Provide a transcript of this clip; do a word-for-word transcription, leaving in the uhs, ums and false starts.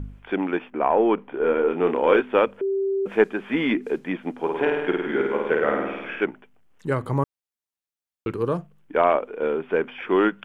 ziemlich laut äh, nun äußert, als hätte sie diesen Prozess geführt, was ja gar nicht stimmt. Ja, kann man, oder? Ja, äh, selbst schuld